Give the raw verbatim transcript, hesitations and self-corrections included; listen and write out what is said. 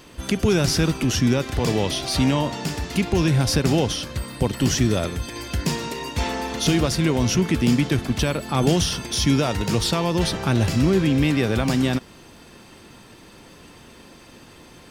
¿Qué puede hacer tu ciudad por vos? Sino, ¿qué podés hacer vos por tu ciudad? Soy Basilio Bonsuc y te invito a escuchar A Voz Ciudad los sábados a las nueve y media de la mañana.